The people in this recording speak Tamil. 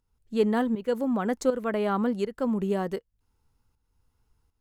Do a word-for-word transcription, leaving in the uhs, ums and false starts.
என்னால் மிகவும் மனச்சோர்வடையாமல் இருக்க முடியாது